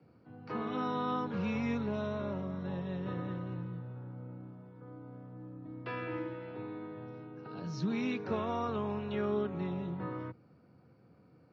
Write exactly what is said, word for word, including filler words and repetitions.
Come heal our land as we call on your name.